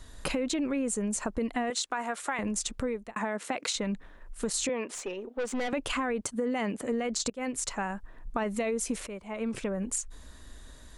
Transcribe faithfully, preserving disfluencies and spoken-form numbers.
Cogent reasons have been urged by her friends to prove that her affection for Struensee was never carried to the length alleged against her by those who feared her influence.